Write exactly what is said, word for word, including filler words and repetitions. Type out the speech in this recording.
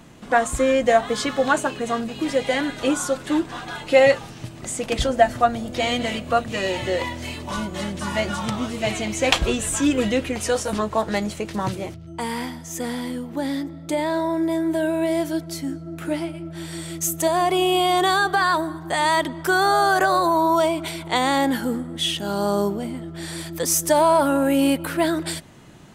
Passer de leur péché, pour moi ça représente beaucoup ce thème, et surtout que c'est quelque chose d'afro-américain de l'époque de, de, du, du, du, du début du vingtième siècle, et ici les deux cultures se rencontrent magnifiquement bien. As I went down in the river to pray, studying about that good old way, and who shall wear the starry crown.